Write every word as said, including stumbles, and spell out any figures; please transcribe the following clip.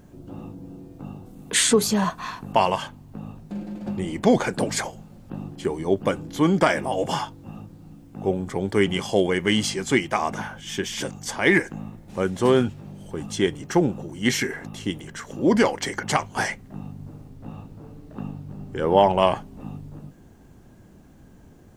属下罢了，你不肯动手，就由本尊代劳吧。宫中对你后位威胁最大的是沈才人，本尊会借你重骨一事，替你除掉这个障碍。别忘了。